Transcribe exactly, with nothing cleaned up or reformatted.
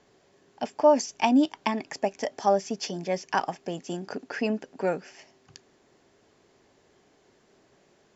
Of course any unexpected policy changes out of Beijing could crimp growth